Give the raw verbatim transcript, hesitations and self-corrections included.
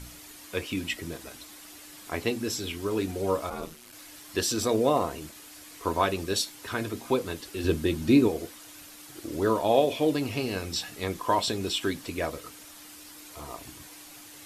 a huge commitment. I think this is really more of, this is a line. Providing this kind of equipment is a big deal. We're all holding hands and crossing the street together. Um,